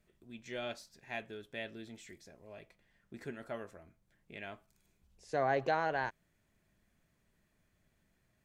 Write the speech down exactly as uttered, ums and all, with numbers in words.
we just had those bad losing streaks that were like we couldn't recover from, you know. So I got a